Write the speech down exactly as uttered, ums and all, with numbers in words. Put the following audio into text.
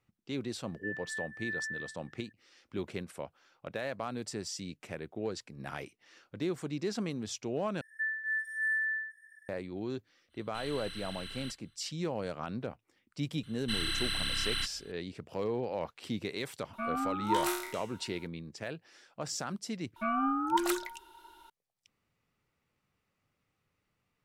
Det er jo det, som Robert Storm Petersen, eller Storm P, blev kendt for. Og der er jeg bare nødt til at sige kategorisk nej. Og det er jo fordi, det som investorerne periode, det var jo, at de amerikanske ti-årige renter, de gik ned mod to komma seks. I kan prøve at kigge efter, for lige at dobbelttjekke mine tal. Og samtidig